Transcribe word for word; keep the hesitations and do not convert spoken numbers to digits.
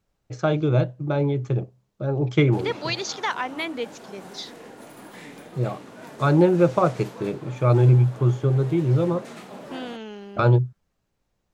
Saygı ver. Ben yeterim. Ben okeyim Bir onu. de bu ilişkide annen de etkilenir. Ya annem vefat etti. Şu an öyle bir pozisyonda değiliz ama Hmm. yani